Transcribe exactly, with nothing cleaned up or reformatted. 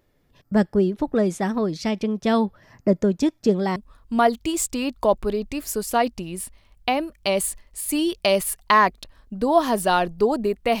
Và Quỹ Phúc lợi xã hội Sai Trân Châu đã tổ chức triển lãm Multi-State Cooperative Societies M S C S Act ਦੋ ਹਜ਼ਾਰ ਦੋ ਦੇ ਤਹਿਤ